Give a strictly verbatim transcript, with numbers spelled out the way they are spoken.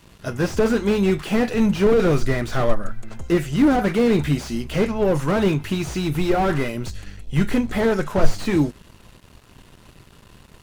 Uh, this doesn't mean you can't enjoy those games, however. If you have a gaming P C capable of running P C V R games, you can pair the Quest two